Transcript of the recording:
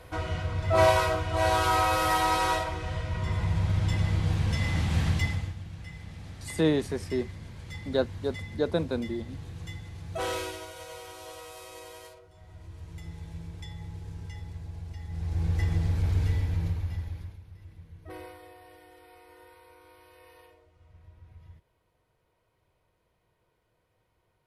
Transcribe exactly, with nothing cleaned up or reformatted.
Sí, sí, sí. Ya, ya, ya te entendí.